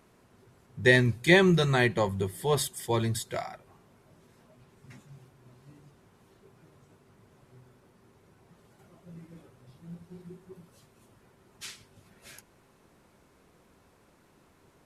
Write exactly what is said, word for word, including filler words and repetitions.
Then came the night of the first falling star.